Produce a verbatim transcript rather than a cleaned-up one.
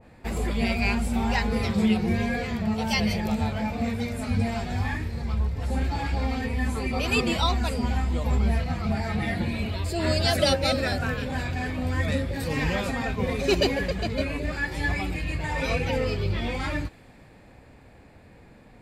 Iya kan? Yang yang ikan ini di oven. Suhunya berapa, Mas? Suhunya